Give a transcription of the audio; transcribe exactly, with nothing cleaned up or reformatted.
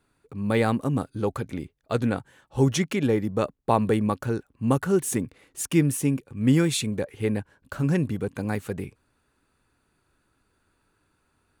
ꯃꯌꯥꯝ ꯑꯃ ꯂꯧꯈꯠꯂꯤ ꯑꯗꯨꯅ ꯍꯧꯖꯤꯛꯀꯤ ꯂꯩꯔꯤꯕ ꯄꯥꯝꯕꯩ ꯃꯈꯜ ꯃꯈꯜꯁꯤꯡ ꯁ꯭ꯀꯤꯝꯁꯤꯡ ꯃꯤꯑꯣꯏꯁꯤꯡꯗ ꯍꯦꯟꯅ ꯈꯪꯍꯟꯕꯤꯕ ꯇꯉꯥꯏꯐꯗꯦ꯫